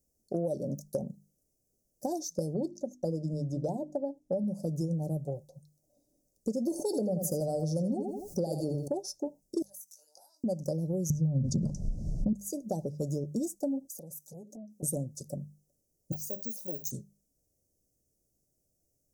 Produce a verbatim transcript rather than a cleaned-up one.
Уоллингтон. Каждое утро в половине девятого он уходил на работу. Перед уходом он целовал жену, гладил кошку и раскрывал над головой зонтик. Он всегда выходил из дому с раскрытым зонтиком. На всякий случай.